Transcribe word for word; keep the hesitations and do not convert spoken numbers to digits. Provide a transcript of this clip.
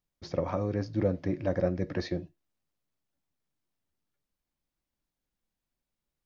los trabajadores durante la Gran Depresión.